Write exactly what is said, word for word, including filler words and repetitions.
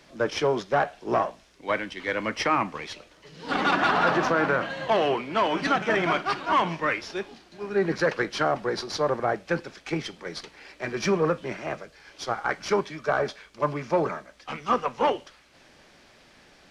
that shows that love. Why don't you get him a charm bracelet? How'd you find out? Oh, no, you're not getting him a charm bracelet. Well, it ain't exactly a charm bracelet, sort of an identification bracelet. And the jeweler let me have it, so I, I can show it to you guys when we vote on it. Another vote?